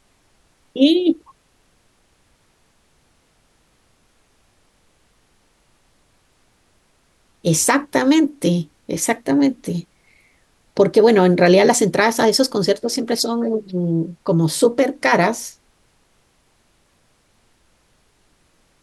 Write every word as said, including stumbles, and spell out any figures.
Y exactamente, exactamente. Porque bueno, en realidad las entradas a esos conciertos siempre son mm, como súper caras.